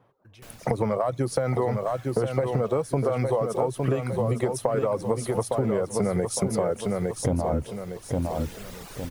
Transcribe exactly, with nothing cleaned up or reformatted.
so eine Radiosendung, besprechen wir das und dann so als Ausblick, wie geht's weiter, also was, was tun wir jetzt in der nächsten Zeit, in der nächsten Zeit, in der nächsten Zeit.